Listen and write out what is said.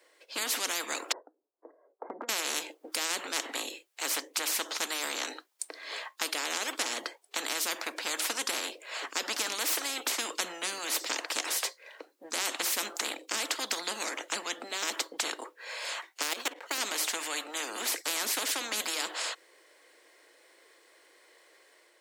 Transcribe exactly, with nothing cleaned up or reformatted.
Here's what I wrote. Today, God met me as a disciplinarian. I got out of bed, and as I prepared for the day, I began listening to a news podcast. That is something I told the Lord I would not do. I had promised to avoid news and social media